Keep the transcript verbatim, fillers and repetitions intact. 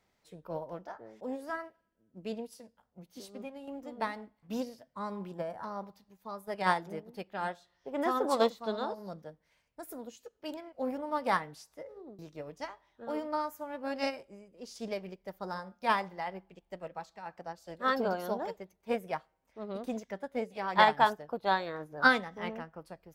çünkü orada. Evet. O yüzden benim için müthiş bir deneyimdi. Hı-hı. Ben bir an bile aa bu bu fazla geldi, Hı-hı. bu tekrar Peki nasıl buluştunuz? Olmadı. Nasıl buluştuk? Benim oyunuma gelmişti Bilge Hoca. Hı. Oyundan sonra böyle eşiyle birlikte falan geldiler. Hep birlikte böyle başka arkadaşlarıyla oturduk, sohbet ettik. Tezgah. Hı hı. İkinci kata tezgaha gelmişti. Erkan Koçak'ın yazdı. Aynen, Erkan Koçak